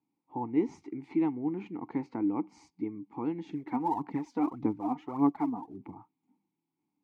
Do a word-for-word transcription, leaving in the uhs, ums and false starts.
Hornist im Philharmonischen Orchester Łódź, dem Polnischen Kammerorchester und der Warschauer Kammeroper.